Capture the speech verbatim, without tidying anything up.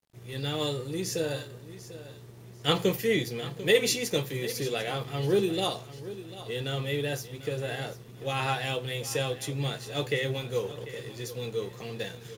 You know, Lisa, I'm confused, man. Maybe she's confused too. Like I'm, I'm really lost. You know, maybe that's because of why her album ain't sell too much. Okay, it wouldn't go. Okay, it just wouldn't go. Calm down.